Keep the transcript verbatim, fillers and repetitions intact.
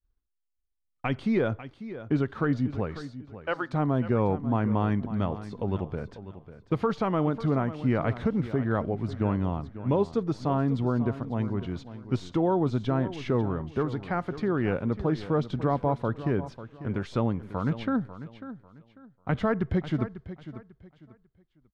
IKEA, IKEA is a crazy is place. A crazy place. Every time I Every go, time my, I go mind my melts mind a little bit. A little bit. The first time I went to an IKEA, I couldn't figure out what was going on. Most of the signs were in different languages. The store was a giant showroom. There was a cafeteria and a place for us to drop off our kids. And they're selling furniture? I tried to picture the